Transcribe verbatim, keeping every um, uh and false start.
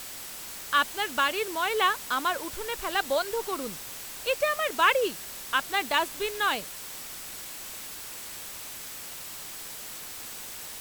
আপনার বাড়ির ময়লা আমার উঠোনে ফেলা বন্ধ করুন। এটা আমার বাড়ি, আপনার ডাস্টবিন নয়!